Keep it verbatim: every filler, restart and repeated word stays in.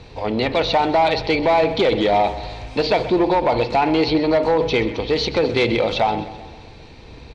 पहुंचने पर शानदार इस्तकबाल किया गया। दस अक्टूबर को पाकिस्तान ने श्रीलंका को छह विकेटों से शिकस्त दे दी और शान